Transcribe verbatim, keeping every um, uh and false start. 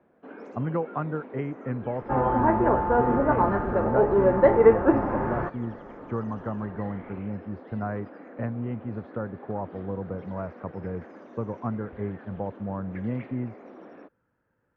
I'm going to go under eight in Baltimore. Lefties, Jordan Montgomery going for the Yankees tonight. And the Yankees have started to cool off a little bit in the last couple days. So I'll go under eight in Baltimore and the Yankees.